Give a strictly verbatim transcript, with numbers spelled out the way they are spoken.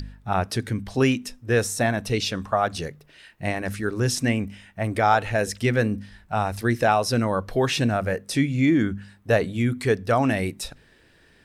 uh, to complete this sanitation project. And if you're listening and God has given uh, three thousand dollars or a portion of it to you that you could donate,